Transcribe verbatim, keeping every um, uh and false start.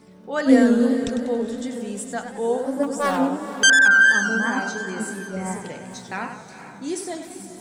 olhando do ponto de vista orusal a montagem desse, desse frete, tá? Isso é